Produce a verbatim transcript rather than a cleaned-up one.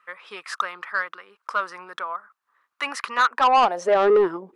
he exclaimed hurriedly, closing the door. Things cannot go on as they are now.